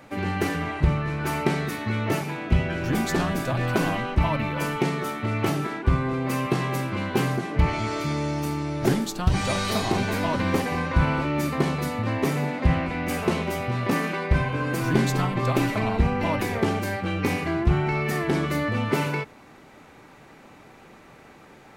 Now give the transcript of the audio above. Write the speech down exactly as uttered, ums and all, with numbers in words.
Dreamstime dot com audio. Dreamstime dot com audio. Dreamstime dot com audio.